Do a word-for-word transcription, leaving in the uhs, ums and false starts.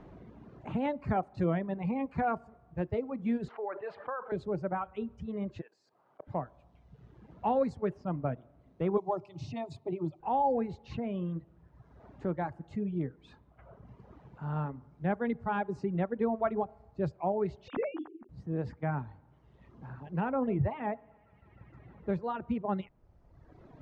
handcuffed to him, and the handcuff that they would use for this purpose was about eighteen inches apart. Always with somebody. They would work in shifts, but he was always chained to a guy for two years. Um, never any privacy, never doing what he wanted, just always chained to this guy. Uh, not only that, there's a lot of people on the